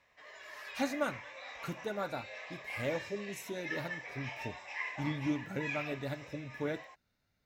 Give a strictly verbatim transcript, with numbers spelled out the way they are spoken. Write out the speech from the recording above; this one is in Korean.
하지만 그때마다 이 대홍수에 대한 공포, 인류 멸망에 대한 공포에